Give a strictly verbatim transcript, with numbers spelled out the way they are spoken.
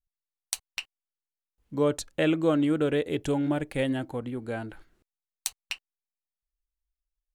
Got Elgon yudore e tong' mar Kenya kod Uganda.